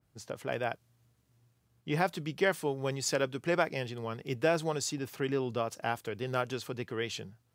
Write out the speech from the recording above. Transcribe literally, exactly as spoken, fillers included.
and stuff like that. You have to be careful when you set up the playback engine one. It does want to see the three little dots after. They're not just for decoration.